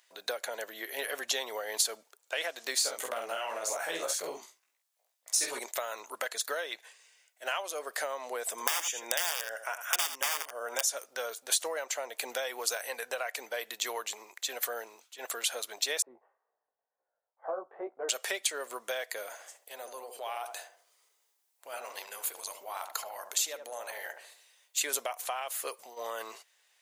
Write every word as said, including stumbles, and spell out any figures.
the duck hunt every year, every January, and so they had to do something for about an hour, and I was like, hey, let's go see if we can find Rebecca's grave. And I was overcome with emotion there. I, I didn't know her, and that's how, the the story I'm trying to convey was that, and that I conveyed to George and Jennifer and Jennifer's husband, Jesse. Her pic, there's a picture of Rebecca in a little white, well, I don't even know if it was a white car, but she had blonde hair. She was about five foot one.